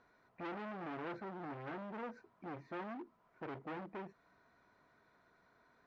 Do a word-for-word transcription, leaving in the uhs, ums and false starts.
Tiene numerosos meandros y son frecuentes